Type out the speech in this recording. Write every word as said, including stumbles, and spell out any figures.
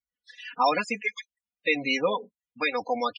Ahora sí tengo entendido, bueno, como aquí